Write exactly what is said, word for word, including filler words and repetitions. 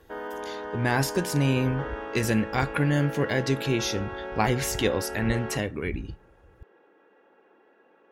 The mascot's name is an acronym for Education, Life Skills, and Integrity.